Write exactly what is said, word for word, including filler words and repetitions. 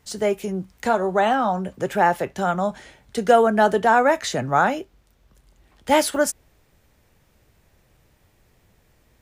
so they can cut around the traffic tunnel to go another direction, right? That's what it's